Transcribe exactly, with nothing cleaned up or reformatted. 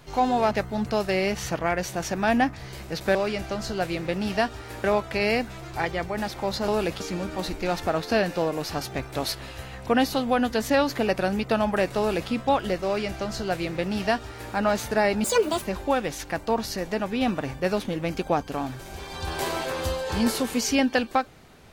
¿Cómo va a punto de cerrar esta semana? Espero hoy entonces la bienvenida. Espero que haya buenas cosas, todo el equipo y muy positivas para usted en todos los aspectos. Con estos buenos deseos que le transmito a nombre de todo el equipo, le doy entonces la bienvenida a nuestra emisión de este jueves catorce de noviembre de dos mil veinticuatro. Insuficiente el pacto.